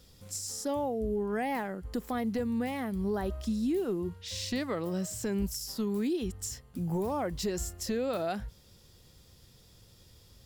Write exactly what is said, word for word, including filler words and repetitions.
It's so rare to find a man like you. Chivalrous and sweet. Gorgeous too.